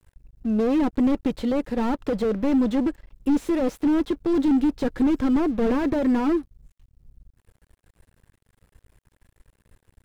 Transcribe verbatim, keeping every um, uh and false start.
में अपने पिछले खराब तजरबे मूजब इस रेस्तरां च भोजन गी चक्खने थमां बड़ा डरना आं।